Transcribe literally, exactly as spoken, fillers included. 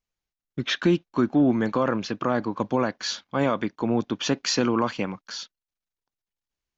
Ükskõik kui kuum ja karm see praegu ka poleks, ajapikku muutub seks elu lahjemaks.